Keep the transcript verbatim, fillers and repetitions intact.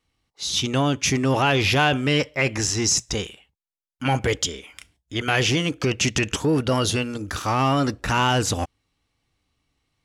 Sinon, tu n'auras jamais existé. Mon petit, imagine que tu te trouves dans une grande case ronde.